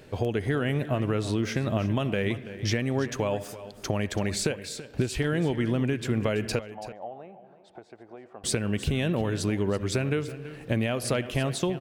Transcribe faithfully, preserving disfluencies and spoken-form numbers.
hold a hearing on the resolution on Monday, January twelfth, twenty twenty-six. This hearing will be limited to invited testimony only, specifically from Senator McKeon or his legal representative, and the outside counsel